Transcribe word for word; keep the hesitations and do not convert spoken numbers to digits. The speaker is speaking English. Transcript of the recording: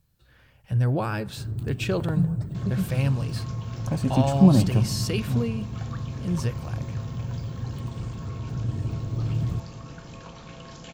And their wives, their children, their families all stay safely in Ziklag.